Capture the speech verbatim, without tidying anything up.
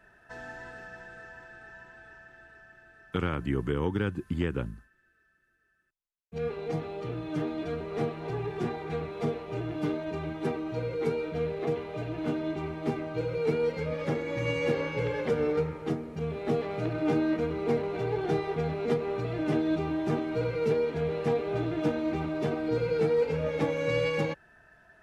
Radio Beograd jedan.